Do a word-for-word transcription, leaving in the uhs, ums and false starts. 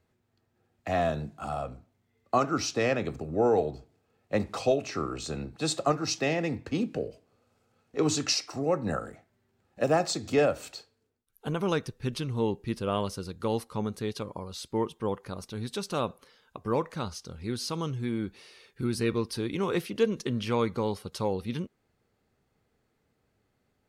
and um, understanding of the world and cultures and just understanding people. It was extraordinary. And that's a gift. I never like to pigeonhole Peter Alliss as a golf commentator or a sports broadcaster. He's just a, a broadcaster. He was someone who who was able to, you know, if you didn't enjoy golf at all, if you didn't